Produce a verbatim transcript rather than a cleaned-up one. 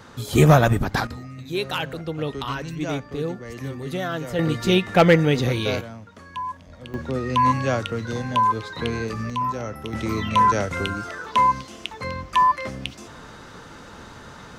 ये वाला भी बता दो, ये कार्टून तुम लोग आज भी देखते हो? मुझे आंसर नीचे ही कमेंट में चाहिए। रुको, ये निंजा हटोरी है ना दोस्तों, ये निंजा हटोरी, निंजा हटोरी।